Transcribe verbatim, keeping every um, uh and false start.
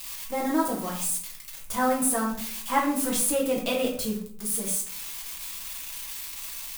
Then another voice, telling some heaven-forsaken idiot to desist.